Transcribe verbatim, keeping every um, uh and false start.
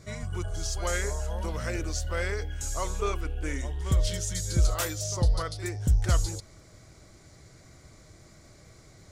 with this swag, them haters mad. I'm loving that. She see this ice on my neck, got me